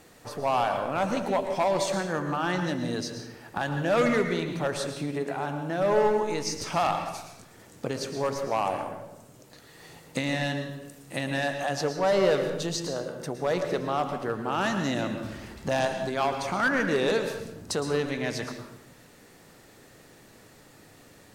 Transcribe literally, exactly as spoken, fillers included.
while. And I think what Paul is trying to remind them is, I know you're being persecuted. I know it's tough, but it's worthwhile. And and as a way of just to, to wake them up and to remind them that the alternative to living as a